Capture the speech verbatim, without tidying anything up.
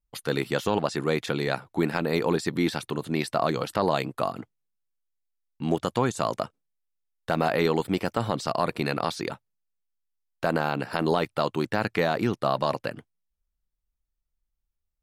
arvosteli ja solvasi Rachelia, kuin hän ei olisi viisastunut niistä ajoista lainkaan. Mutta toisaalta tämä ei ollut mikä tahansa arkinen asia. Tänään hän laittautui tärkeää iltaa varten.